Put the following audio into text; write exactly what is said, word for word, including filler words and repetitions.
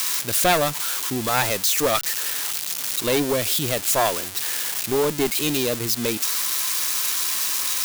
The fellow whom I had struck lay where he had fallen, nor did any of his mates